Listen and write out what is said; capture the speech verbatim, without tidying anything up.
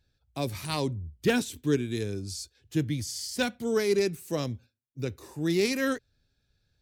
of how desperate it is to be separated from the Creator